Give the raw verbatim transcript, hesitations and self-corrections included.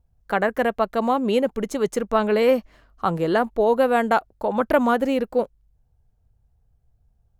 கடற்கரை பக்கமா மீன பிடிச்சு வச்சிருப்பாங்களே, அங்கெல்லாம் போக வேண்டாம், கொமட்டற மாதிரி இருக்கும்.